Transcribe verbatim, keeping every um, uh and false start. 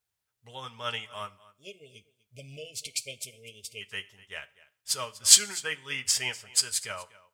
blowing money on literally the most expensive real estate they can get. So the sooner they leave San Francisco,